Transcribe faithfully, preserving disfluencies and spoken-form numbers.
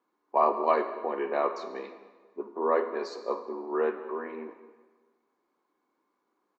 My wife pointed out to me the brightness of the red-green